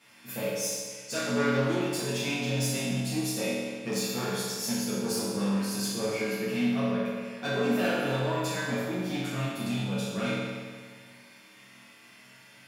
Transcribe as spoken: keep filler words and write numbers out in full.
face. Zuckerberg alluded to the change in a statement Tuesday, his first since the whistleblower's disclosures became public. "I believe that over the long term, if we keep trying to do what's right,